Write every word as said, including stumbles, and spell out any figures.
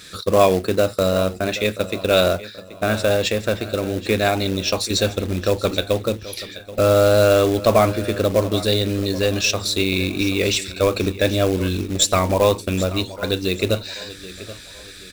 اختراع وكده ف... فأنا شايفها فكرة أنا شايفها فكرة ممكنة، يعني إن الشخص يسافر من كوكب لكوكب. آه وطبعا في فكرة برضو زي إن زي إن الشخص ي- يعيش في الكواكب التانية والمستعمرات في المريخ وحاجات زي كده.